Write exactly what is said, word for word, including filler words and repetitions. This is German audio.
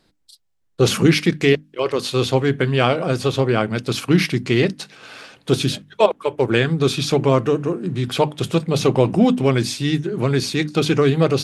Das Frühstück geht, ja, das, das habe ich bei mir, auch- also das habe ich auch gemerkt. Das Frühstück geht, das ist überhaupt kein Problem. Das ist sogar, da- da- wie gesagt, das tut mir sogar gut, wenn ich sehe, wenn ich sehe, dass ich da immer das